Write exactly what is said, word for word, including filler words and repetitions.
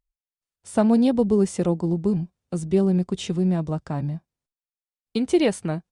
Само небо было серо-голубым, с белыми кучевыми облаками. Интересно,